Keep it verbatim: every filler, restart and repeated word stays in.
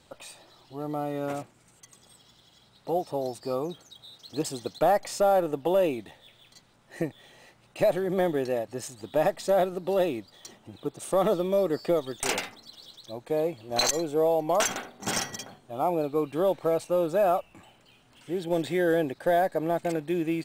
where my uh, bolt holes go. This is the back side of the blade. Got to remember that. This is the back side of the blade. And put the front of the motor cover to it. Okay, now those are all marked. And I'm going to go drill press those out. These ones here are in the crack. I'm not going to do these